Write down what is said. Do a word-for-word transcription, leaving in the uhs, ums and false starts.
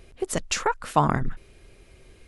It's a truck farm.